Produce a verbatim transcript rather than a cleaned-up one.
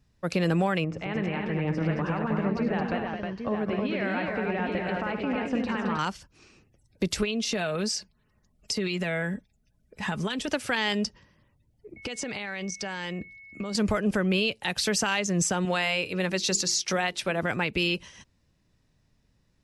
working in the mornings and in the afternoons. I was like, well, how am I going to do that? But, but over the year, I figured out that if I can get some time off between shows to either have lunch with a friend, get some errands done, most important for me, exercise in some way, even if it's just a stretch, whatever it might be.